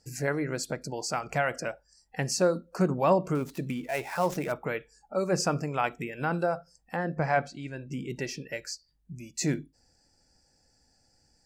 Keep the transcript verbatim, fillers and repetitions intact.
very respectable sound character, and so could well prove to be a healthy upgrade over something like the Ananda and perhaps even the Edition X V two.